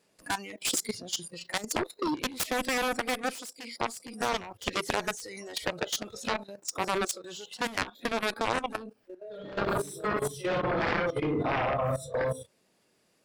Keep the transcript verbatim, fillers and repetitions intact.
spotkanie wszystkich naszych mieszkańców i świętujemy tak jak we wszystkich polskich domach, czyli tradycyjne świąteczne pozdrowy, składamy sobie życzenia, śpiewamy kolędy.